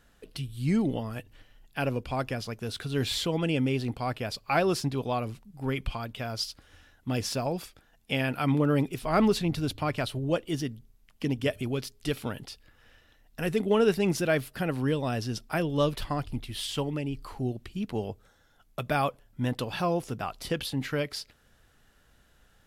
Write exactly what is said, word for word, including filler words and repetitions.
What do you want out of a podcast like this? Because there's so many amazing podcasts. I listen to a lot of great podcasts myself, and I'm wondering if I'm listening to this podcast, what is it going to get me? What's different? And I think one of the things that I've kind of realized is I love talking to so many cool people about mental health, about tips and tricks.